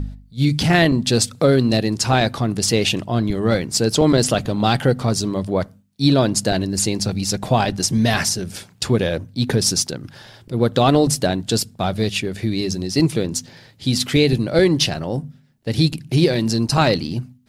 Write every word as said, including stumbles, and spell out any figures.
you can just own that entire conversation on your own. So it's almost like a microcosm of what Elon's done, in the sense of he's acquired this massive Twitter ecosystem. But what Donald's done, just by virtue of who he is and his influence, he's created an own channel that he he owns entirely.